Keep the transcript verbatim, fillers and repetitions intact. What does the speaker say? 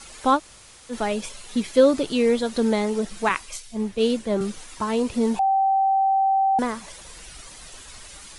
Following the advice, he filled the ears of the men with wax and bade them bind him mask.